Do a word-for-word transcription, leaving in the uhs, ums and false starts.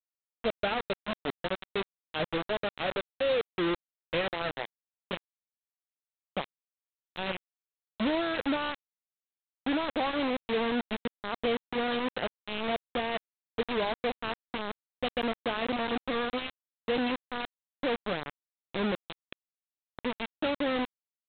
about the couple. I don't want to, I don't know you, am I wrong? Um, you're not, you're not wrong with feelings, you have those feelings of being upset, but you also have to set them aside momentarily. Then you have children in the family. Children